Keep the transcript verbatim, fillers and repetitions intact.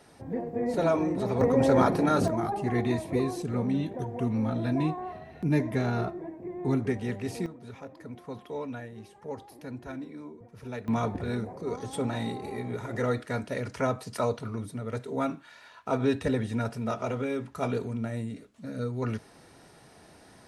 سلام زخبركم سمعتنا سمعتي راديو سبيس لومي قدوم مالني نجا ولد جيرجسي بزحت كم تفلتو ناي سبورت تنتانيو في اللايد ماب عصوناي هاجراويت كانت إيرتراب تتعاوت اللوز نبرت وان أب تلفزيونات النقربة بقالوا ناي ورلد